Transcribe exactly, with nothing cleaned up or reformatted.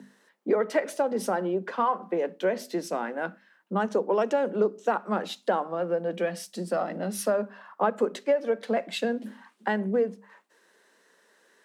You're a textile designer, you can't be a dress designer. And I thought, well, I don't look that much dumber than a dress designer. So I put together a collection, and with